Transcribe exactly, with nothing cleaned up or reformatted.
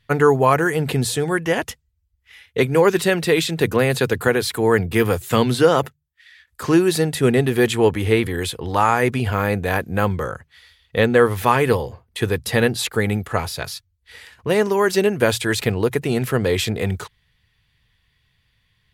Underwater in consumer debt? Ignore the temptation to glance at the credit score and give a thumbs up. Clues into an individual's behaviors lie behind that number, and they're vital to the tenant screening process. Landlords and investors can look at the information in